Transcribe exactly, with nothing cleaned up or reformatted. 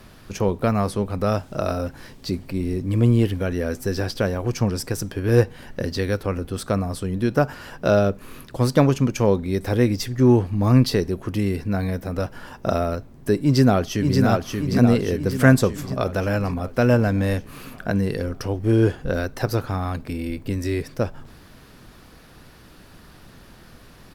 저 가나서 간다 지기 니머니 링가리아 제자스타 야고총르스 캐스 페베 제가 돌려도스 가나서 인도다 어 콘스장부 좀 저기 다르게 집주 망체데 구리 나게 단다 어 the 인지날 주 인지날 주 아니 the friends of Dalai Lama Dalai Lama 아니 조부 탑사칸기 긴지 다